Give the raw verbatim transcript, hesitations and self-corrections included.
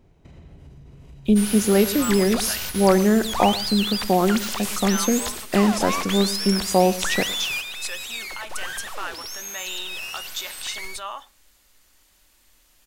In his later years, Warner often performed at concerts and festivals in Falls Church. So if you identify what the main objections are?